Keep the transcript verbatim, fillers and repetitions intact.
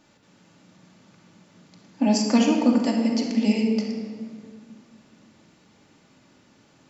Расскажу, когда потеплеет.